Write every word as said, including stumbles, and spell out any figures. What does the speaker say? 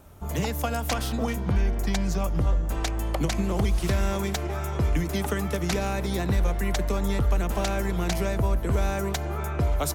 They follow fashion, we make things up. Nothing no wicked and we do it different every yardy. I never pre-pretend yet, pan a party, man drive out the Rari.